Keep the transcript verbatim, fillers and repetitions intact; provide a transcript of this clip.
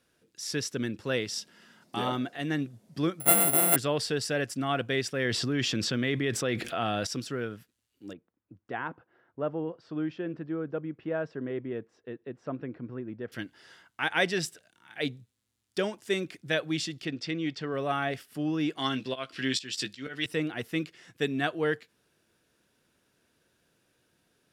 system in place. Yeah. Um, and then Bloomberg's also said it's not a base layer solution. So maybe it's like uh, some sort of like D A P level solution to do a W P S, or maybe it's it, it's something completely different. I, I just I don't think that we should continue to rely fully on block producers to do everything. I think the network